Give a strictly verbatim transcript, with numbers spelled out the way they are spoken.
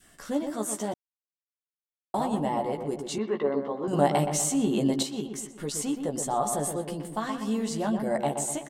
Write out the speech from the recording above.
Clinical study. Volume added with Juvederm Voluma X C in the cheeks perceive themselves as looking five years younger at six